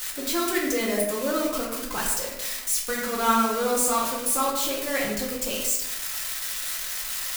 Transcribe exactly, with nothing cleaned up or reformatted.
The children did as the little cook requested, sprinkled on a little salt from the salt shaker, and took a taste.